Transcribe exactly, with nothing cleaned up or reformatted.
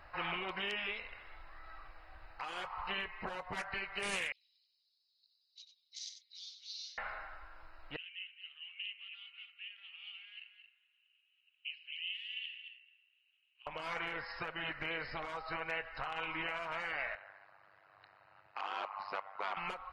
मोदी आपकी प्रॉपर्टी के यानी घरौनी बनाकर दे रहा है, इसलिए हमारे सभी देशवासियों ने ठान लिया है आप सबका मत